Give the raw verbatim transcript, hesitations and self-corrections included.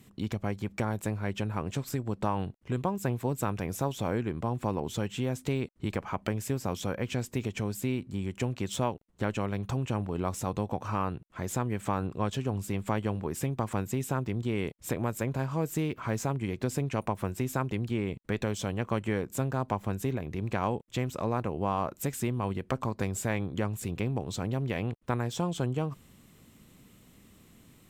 以及係業界正係進行促銷活動。聯邦政府暫停收取聯邦貨勞稅 G S T 以及合併銷售稅 H S T 嘅措施二月中結束，有助令通脹回落受到局限。喺三月份，外出用膳費用回升百分之三點二，食物整體開支喺三月亦都升咗百分之三點二，比對上一個月增加百分之零點九。James Alado 話，即使貿易不確定性讓前景蒙上陰影，但係相信央